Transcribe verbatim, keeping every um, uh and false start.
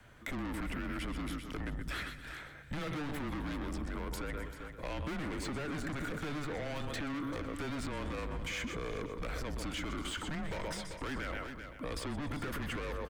kill refrigerators or those, I mean, you're not going through the realism, you know what I'm saying? Um, but anyway, so that is gonna, that is on tier, uh, that is on, um, sh- uh, I almost said Screambox right now. Uh, so we'll definitely try out